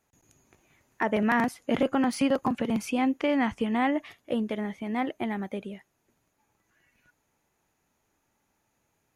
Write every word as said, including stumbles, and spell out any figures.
Además, es reconocido conferenciante nacional e internacional en la materia.